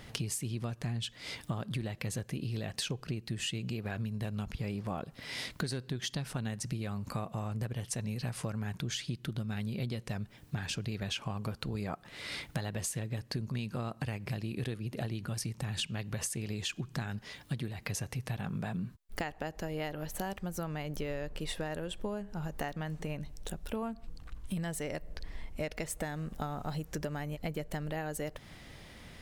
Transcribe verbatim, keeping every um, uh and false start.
készi hivatás a gyülekezeti élet sokrétűségével, mindennapjaival. Közöttük Stefanec Bianca, a Debreceni Református Hittudományi Egyetem másodéves hallgatója. Vele beszélgettünk még a reggeli rövid eligazítás megbeszélés után a gyülekezeti teremben. Kárpátaljáról származom, egy kisvárosból, a határ mentén Csapról. Én azért érkeztem a, a Hittudományi Egyetemre, azért